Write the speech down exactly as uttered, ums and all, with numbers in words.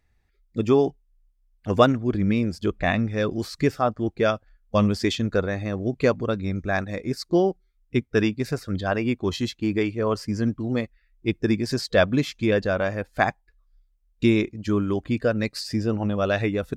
जो one who remains, जो Kang है, उसके साथ वो क्या कॉन्वर्सेशन कर रहे हैं, वो क्या पूरा गेम प्लान है, इसको एक तरीके से समझाने की कोशिश की गई है। और सीजन टू में एक तरीके से स्टैब्लिश किया जा रहा है फैक्ट कि जो लोकी का नेक्स्ट सीजन होने वाला है या फिर